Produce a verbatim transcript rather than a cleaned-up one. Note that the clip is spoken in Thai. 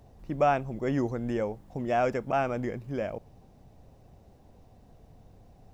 ที่บ้านผมก็อยู่คนเดียวผมย้ายออกจากบ้านมาเดือนที่แล้ว